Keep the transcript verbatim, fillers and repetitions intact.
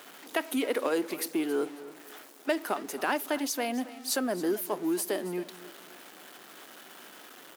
der giver et øjebliksbillede. Velkommen til dig, Freddy Svane, som er med fra Hovedstaden Nyt.